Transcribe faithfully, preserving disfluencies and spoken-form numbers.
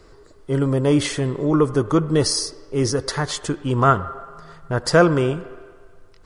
illumination, all of the goodness is attached to Iman. Now tell me,